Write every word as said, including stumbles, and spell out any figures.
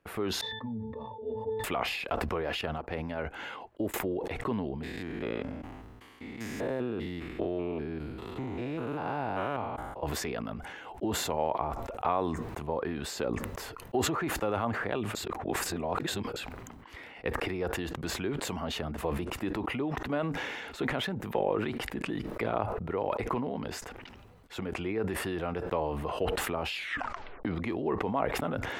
för scuba och hot flush att börja tjäna pengar och få ekonomiskt av scenen och sa att allt var uselt, och så skiftade han själv ett kreativt beslut som han kände var viktigt och klokt, men som kanske inte var riktigt lika bra ekonomiskt. Som ett led i firandet av hot flush tjugo år på marknaden